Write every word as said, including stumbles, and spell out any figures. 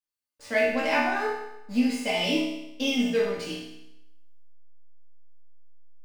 right? Whatever you say is the routine.